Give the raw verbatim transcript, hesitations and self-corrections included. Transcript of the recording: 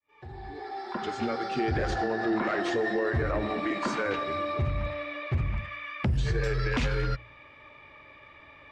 Just another kid that's going through life, so worried that I won't be accepted. You said that.